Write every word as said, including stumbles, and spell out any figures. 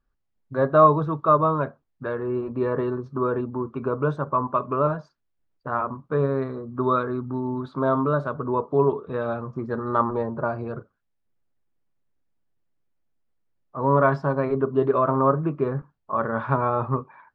Gak tahu, aku suka banget dari dia rilis dua ribu tiga belas apa empat belas sampai dua ribu sembilan belas apa dua puluh yang season enam yang terakhir. Aku ngerasa kayak hidup jadi orang Nordik ya. Orang